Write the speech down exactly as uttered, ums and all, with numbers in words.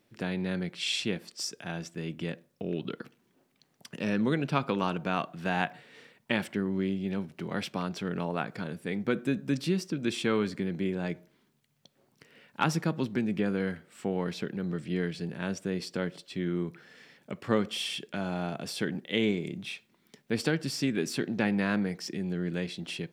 dynamic shifts as they get older. And we're going to talk a lot about that after we, you know, do our sponsor and all that kind of thing. But the, the gist of the show is going to be like, as a couple's been together for a certain number of years, and as they start to approach uh, a certain age, they start to see that certain dynamics in the relationship